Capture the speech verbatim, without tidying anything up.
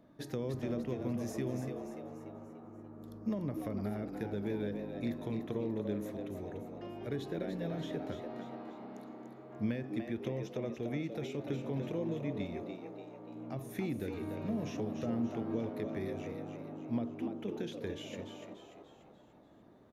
Odi la tua condizione? Non affannarti ad avere il controllo del futuro, resterai nell'ansietà. Metti piuttosto la tua vita sotto il controllo di Dio. Affidagli non soltanto qualche peso, ma tutto te stesso.